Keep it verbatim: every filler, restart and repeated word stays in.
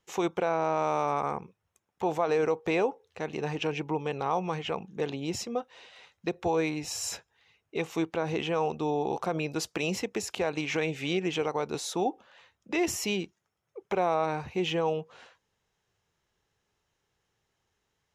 fui para o Vale Europeu, que é ali na região de Blumenau, uma região belíssima. Depois eu fui para a região do Caminho dos Príncipes, que é ali Joinville, Jaraguá do Sul. Desci para a região